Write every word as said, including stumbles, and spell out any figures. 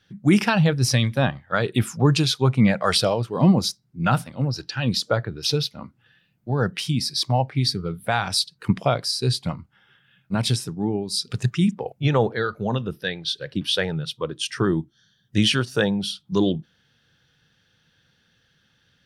We kind of have the same thing, right? If we're just looking at ourselves, we're almost nothing, almost a tiny speck of the system. We're a piece, a small piece of a vast, complex system, not just the rules, but the people. You know, Eric, one of the things, I keep saying this, but it's true. These are things, little